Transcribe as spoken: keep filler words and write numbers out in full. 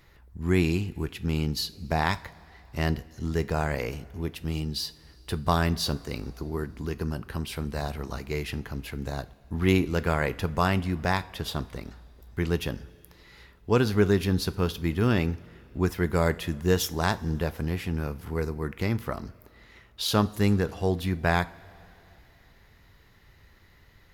Re, which means back, and ligare, which means to bind something. The word ligament comes from that, or ligation comes from that. Re ligare, to bind you back to something. Religion. What is religion supposed to be doing with regard to this Latin definition of where the word came from? Something that holds you back